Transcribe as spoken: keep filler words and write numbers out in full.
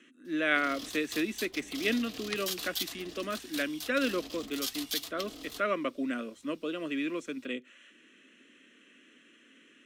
la, se, se dice que si bien no tuvieron casi síntomas, la mitad de los, de los infectados estaban vacunados, ¿no? Podríamos dividirlos entre